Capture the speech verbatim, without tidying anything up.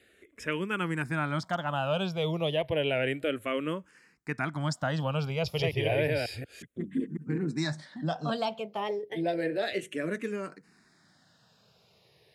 Segunda nominación al Oscar, ganadores de uno ya por El laberinto del fauno. ¿Qué tal? ¿Cómo estáis? Buenos días, felicidades. Buenos días. La, la, Hola, ¿qué tal? La verdad es que ahora que lo...